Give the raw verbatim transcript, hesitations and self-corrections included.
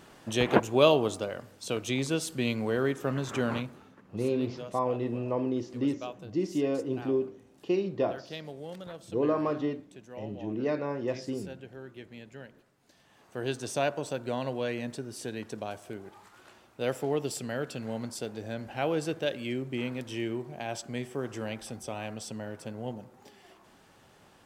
Jacob's well was there. So Jesus, being wearied from his journey, names found in nominees list this year include Kay Duss, Dola Majid, and Juliana Yassin. Said to her, "Give me a drink." For his disciples had gone away into the city to buy food. Therefore the Samaritan woman said to him, "How is it that you, being a Jew, ask me for a drink, since I am a Samaritan woman?"